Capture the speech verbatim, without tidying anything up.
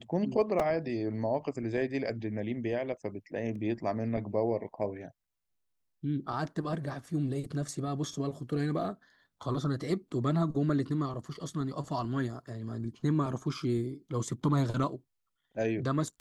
تكون قدرة عادي، المواقف اللي زي دي الأدرينالين بيعلى، فبتلاقي بيطلع منك باور قوي يعني. مم. قعدت بقى ارجع في يوم لقيت نفسي بقى، بص بقى الخطوره هنا بقى. خلاص انا تعبت وبنهج، وهما الاتنين ما يعرفوش اصلا يقفوا على الميه، يعني ما الاتنين ما يعرفوش ي- لو سبتهم هيغرقوا. أيوه. ده